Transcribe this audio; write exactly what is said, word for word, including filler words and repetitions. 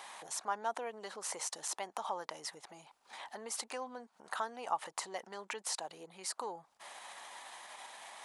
My mother and little sister spent the holidays with me, and Mister Gilman kindly offered to let Mildred study in his school.